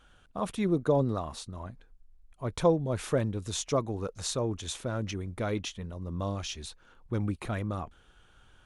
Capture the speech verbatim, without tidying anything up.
After you were gone last night, I told my friend of the struggle that the soldiers found you engaged in on the marshes when we came up.